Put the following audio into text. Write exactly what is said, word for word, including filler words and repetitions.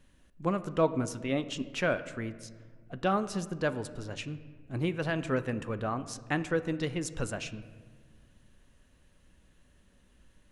One of the dogmas of the ancient church reads, "A dance is the devil's possession, and he that entereth into a dance entereth into his possession."